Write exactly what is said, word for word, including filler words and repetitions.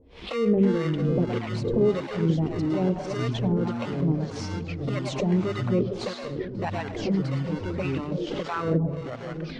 He remembered that it was told of him that whilst a child of eight months, he had strangled goats that had come to his cradle to devour them.